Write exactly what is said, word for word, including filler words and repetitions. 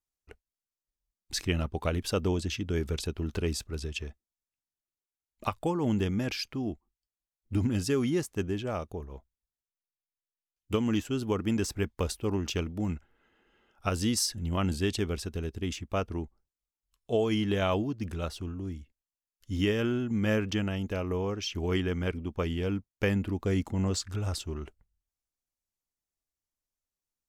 Scrie în Apocalipsa douăzeci și doi, versetul treisprezece. Acolo unde mergi tu, Dumnezeu este deja acolo. Domnul Iisus, vorbind despre păstorul cel bun, a zis în Ioan zece, versetele trei și patru, oile aud glasul lui. El merge înaintea lor și oile merg după el pentru că îi cunosc glasul.